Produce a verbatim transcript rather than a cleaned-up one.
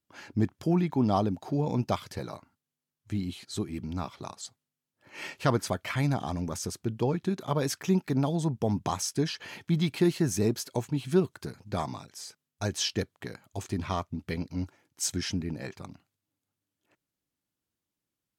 mit polygonalem Chor und Dachteller, wie ich soeben nachlas. Ich habe zwar keine Ahnung, was das bedeutet, aber es klingt genauso bombastisch, wie die Kirche selbst auf mich wirkte damals, als Steppke auf den harten Bänken zwischen den Eltern.